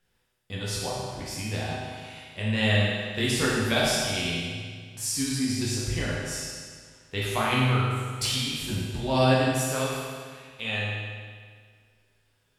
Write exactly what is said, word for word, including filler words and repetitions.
in a swap. We see that. And then they start investigating Susie's disappearance. They find her teeth and blood and stuff. And